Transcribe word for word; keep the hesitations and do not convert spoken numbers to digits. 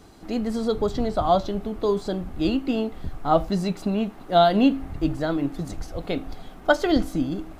This is a question is asked in two thousand eighteen uh, physics NEET uh, NEET exam in physics. Okay, first we will see